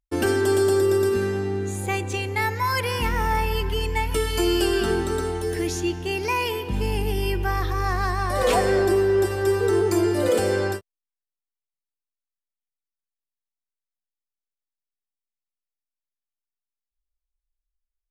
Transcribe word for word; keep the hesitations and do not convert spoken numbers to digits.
सजना मोरे आएगी नहीं खुशी के लेके बहार।